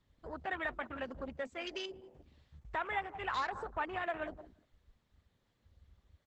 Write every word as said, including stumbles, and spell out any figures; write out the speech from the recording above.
உத்தரவிடப்பட்டுள்ளது குறித்த செய்தி. தமிழகத்தில் அரசு பணியாளர்களுக்கு